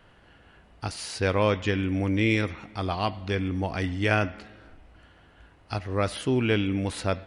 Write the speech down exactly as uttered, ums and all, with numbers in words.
السراج المنير، العبد المؤيد، الرسول المصدق